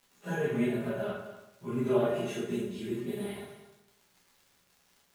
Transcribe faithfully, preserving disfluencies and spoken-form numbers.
ᱨᱮ ᱢᱮᱱ ᱟᱠᱟᱫᱟ ᱩᱱᱤ ᱫᱚ ᱟᱨ ᱠᱤᱪᱷᱩ ᱫᱤᱱ ᱡᱤᱣᱮᱫ ᱢᱮᱱᱟᱭᱟ᱾